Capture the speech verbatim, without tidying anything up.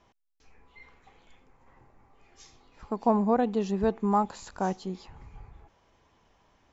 в каком городе живет макс катей